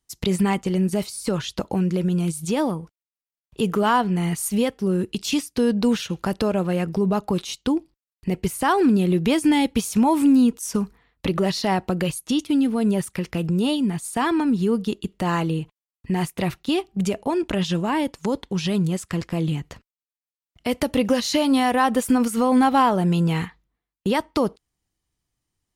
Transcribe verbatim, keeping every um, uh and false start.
признателен за все, что он для меня сделал, и, главное, светлую и чистую душу, которого я глубоко чту, написал мне любезное письмо в Ниццу, приглашая погостить у него несколько дней на самом юге Италии, на островке, где он проживает вот уже несколько лет. Это приглашение радостно взволновало меня. Я тот